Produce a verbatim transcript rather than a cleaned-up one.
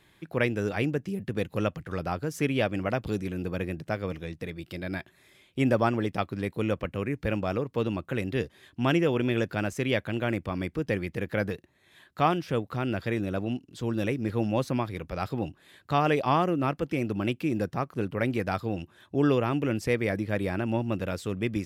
குறைந்தது ஐம்பத்தி எட்டு பேர் கொல்லப்பட்டுள்ளதாக சிரியாவின் வடபகுதியிலிருந்து வருகின்ற தகவல்கள் தெரிவிக்கின்றன. இந்த வான்வழி தாக்குதலில் கொல்லப்பட்டோரில் பெரும்பாலோர் பொதுமக்கள் என்று மனித உரிமைகளுக்கான சிரியா கண்காணிப்பு அமைப்பு தெரிவித்திருக்கிறது. கான் ஷவ்கான் நகரில் நிலவும் சூழ்நிலை மிகவும் மோசமாக இருப்பதாகவும் காலை ஆறு நாற்பத்தி ஐந்து மணிக்கு இந்த தாக்குதல் தொடங்கியதாகவும் உள்ளூர் ஆம்புலன்ஸ் சேவை அதிகாரியான முகமது ரசூல் பிபி